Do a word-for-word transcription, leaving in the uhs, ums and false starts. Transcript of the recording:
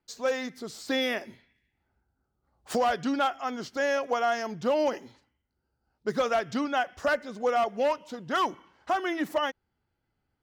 slave to sin, for I do not understand what I am doing, because I do not practice what I want to do. How many of you find